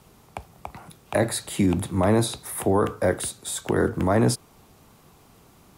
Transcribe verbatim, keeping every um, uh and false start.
x cubed minus four x squared minus